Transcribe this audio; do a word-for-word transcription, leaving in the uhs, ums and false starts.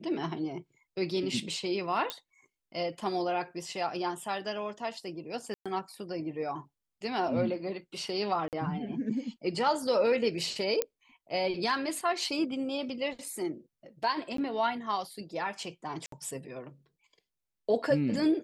değil mi? Hani böyle geniş bir şeyi var. E, tam olarak bir şey, yani Serdar Ortaç da giriyor, Sezen Aksu da giriyor. Değil mi? Öyle garip bir şeyi var yani. E, caz da öyle bir şey. E, yani mesela şeyi dinleyebilirsin. Ben Amy Winehouse'u gerçekten çok seviyorum. O kadın